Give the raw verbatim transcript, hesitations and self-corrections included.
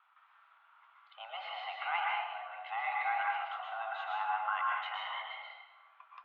He misses it greatly. He'll be very grateful to know so Ellen might return it.